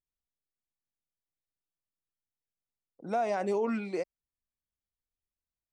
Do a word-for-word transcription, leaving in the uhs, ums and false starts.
لا يعني قول.